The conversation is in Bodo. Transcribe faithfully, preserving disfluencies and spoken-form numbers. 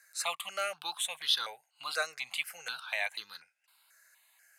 सावथुना बक्स अफिसाव मोजां दिन्थिफुंनो हायाखैमोन।